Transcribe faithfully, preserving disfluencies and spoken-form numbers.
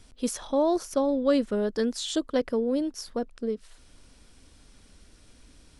His whole soul wavered and shook like a wind-swept leaf.